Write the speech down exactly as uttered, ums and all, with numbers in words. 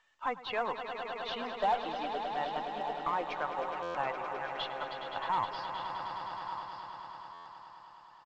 By Jove, she's that easy to met that even I tremble with anxiety whenever she comes into the house.